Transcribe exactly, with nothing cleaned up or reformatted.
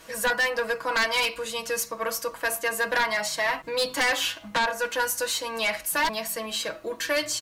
zadań do wykonania i później to jest po prostu kwestia zebrania się. Mi też bardzo często się nie chce, nie chce mi się uczyć,